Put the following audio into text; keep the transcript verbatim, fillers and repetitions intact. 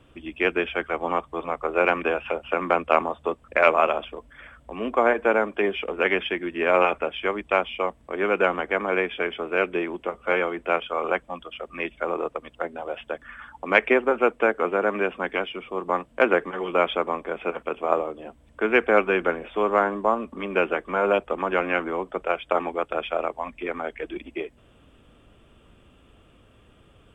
ügyi kérdésekre vonatkoznak az er em dé es-szel szemben támasztott elvárások. A munkahelyteremtés, az egészségügyi ellátás javítása, a jövedelmek emelése és az erdélyi utak feljavítása a legfontosabb négy feladat, amit megneveztek. A megkérdezettek az er em dé es-nek elsősorban ezek megoldásában kell szerepet vállalnia. Közép-Erdélyben és Szorványban mindezek mellett a magyar nyelvű oktatás támogatására van kiemelkedő igény.